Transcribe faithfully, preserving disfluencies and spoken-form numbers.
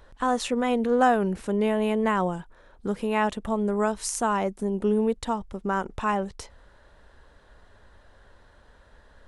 Alice remained alone for nearly an hour, looking out upon the rough sides and gloomy top of Mount Pilot.